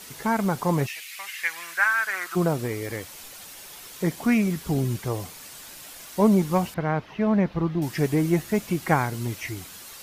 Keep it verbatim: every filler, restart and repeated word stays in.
Il karma come se fosse un dare ed un avere. E qui il punto. Ogni vostra azione produce degli effetti karmici.